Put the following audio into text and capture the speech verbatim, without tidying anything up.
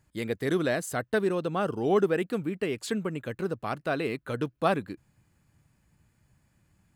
எங்க தெருவுல சட்டவிரோதமா ரோடு வரைக்கும் வீட்ட எக்ஸ்டெண்ட் பண்ணி கட்டுறத பார்த்தாலே கடுப்பா இருக்கு.